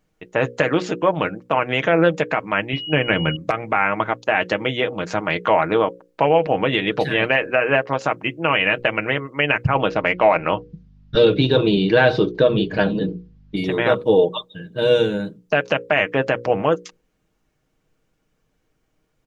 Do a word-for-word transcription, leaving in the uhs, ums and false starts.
แต่แต่รู้สึกว่าเหมือนตอนนี้ก็เริ่มจะกลับมานิดหน่อยหน่อยเหมือนบางๆมาครับแต่อาจจะไม่เยอะเหมือนสมัยก่อนหรือแบบเพราะว่าผมว่าอย่างนี้ผมใช่ยังได้ได้ได้โทรศัพท์นิดหน่อยนะแต่มันไม่ไม่หนักเท่าเหมือนสมัยก่อนเนาะเออพี่ก็มีล่าสุดก็มีครั้งหนึ่งอยู่ใช่ไหมครับก็โผล่เข้ามาเออแต่แต่แปลกเลยแต่ผมว่า